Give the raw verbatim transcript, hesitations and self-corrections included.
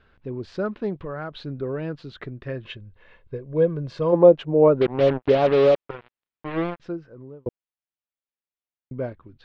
There was something perhaps in Durrance's contention that women so much more than men gather up their experiences and live backwards.